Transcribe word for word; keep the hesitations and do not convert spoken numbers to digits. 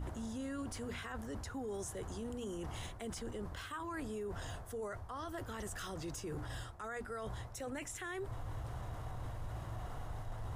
you to have the tools that you need and to empower you for all that God has called you to. All right, girl, till next time.